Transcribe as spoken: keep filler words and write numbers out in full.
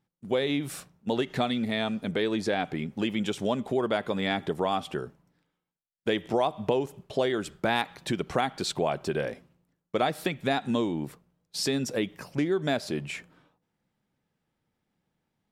waive Malik Cunningham and Bailey Zappi, leaving just one quarterback on the active roster. They've brought both players back to the practice squad today. But I think that move sends a clear message